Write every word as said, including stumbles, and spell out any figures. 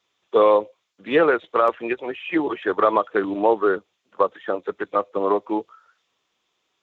to wiele spraw nie zmieściło się w ramach tej umowy w dwa tysiące piętnastym roku